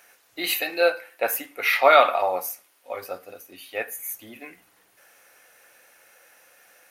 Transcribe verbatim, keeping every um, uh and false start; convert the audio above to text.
„Ich finde, das sieht bescheuert aus“, äußerte sich jetzt Steven.